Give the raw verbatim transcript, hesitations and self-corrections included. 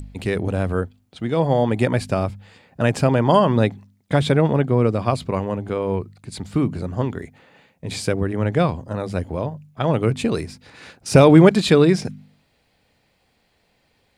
get whatever. So we go home, I get my stuff, and I tell my mom, like, gosh, I don't want to go to the hospital. I want to go get some food because I'm hungry. And she said, where do you want to go? And I was like, well, I want to go to Chili's. So we went to Chili's.